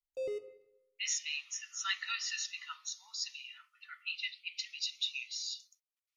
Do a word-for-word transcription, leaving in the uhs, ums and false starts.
This means that psychosis becomes more severe with repeated intermittent use.